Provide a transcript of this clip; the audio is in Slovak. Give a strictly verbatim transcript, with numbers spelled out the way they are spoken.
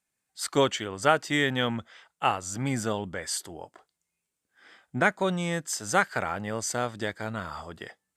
Skočil za tieňom a zmizol bez stôp. Nakoniec zachránil sa vďaka náhode.